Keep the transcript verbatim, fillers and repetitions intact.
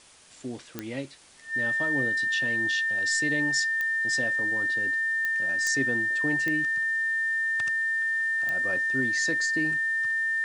four three eight. Now if I wanted to change uh, settings, and say if I wanted uh, seven twenty uh, by three sixty,